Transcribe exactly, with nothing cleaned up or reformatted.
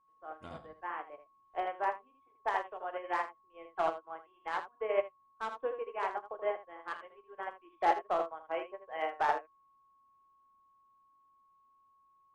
شده. بله و هیچ سرشماره رسمی سازمانی نبوده. همونطور که دیگه الان خود همه میدونن بیشتر سازمان‌هایی که برای